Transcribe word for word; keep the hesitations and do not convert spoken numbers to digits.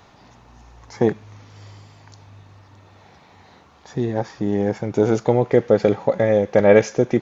Sí, sí, así es. Entonces como que pues el, jue- eh, tener este tipo